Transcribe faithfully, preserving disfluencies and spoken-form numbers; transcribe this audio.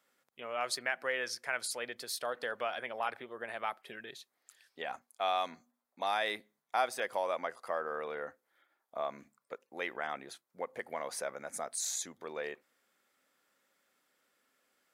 you know, obviously Matt Breida is kind of slated to start there, but I think a lot of people are going to have opportunities. Yeah. Um, my obviously I called out Michael Carter earlier, um, but late round he was what pick one oh seven. That's not super late.